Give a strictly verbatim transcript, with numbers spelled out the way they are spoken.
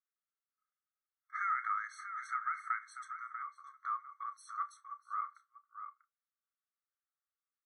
Paradise is a reference to the mountain down Huntsman Road.